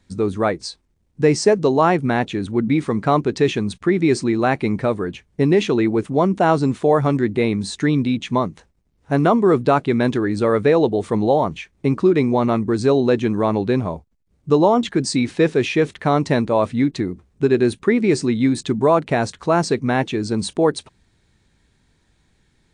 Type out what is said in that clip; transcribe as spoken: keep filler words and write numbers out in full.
those rights. They said the live matches would be from competitions previously lacking coverage, initially with one thousand four hundred games streamed each month. A number of documentaries are available from launch, including one on Brazil legend Ronaldinho. The launch could see FIFA shift content off YouTube that it has previously used to broadcast classic matches and sports